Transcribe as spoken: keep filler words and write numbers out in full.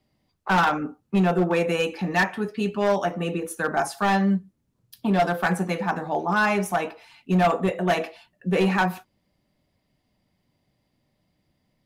um, you know, the way they connect with people, like maybe it's their best friend, you know, their friends that they've had their whole lives. Like, you know, they, like they have